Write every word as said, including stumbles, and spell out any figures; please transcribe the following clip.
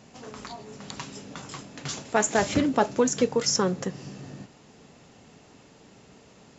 поставь фильм подпольские курсанты